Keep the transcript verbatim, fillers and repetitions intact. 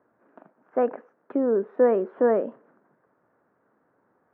six two 岁岁